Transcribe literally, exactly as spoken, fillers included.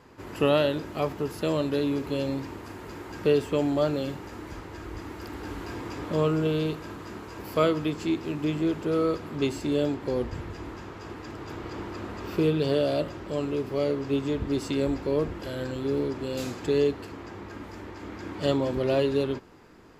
trial. After seven days you can pay some money. Only five digit uh, B C M code. Fill here only five digit B C M code and you can take a mobilizer.